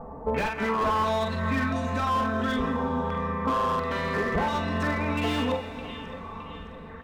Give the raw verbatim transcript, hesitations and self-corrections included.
After all that you've gone through, the one thing you